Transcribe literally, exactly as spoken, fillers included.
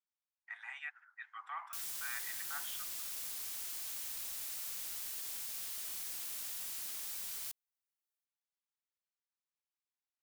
اللي هي البطاطس اللي فيها الشطة.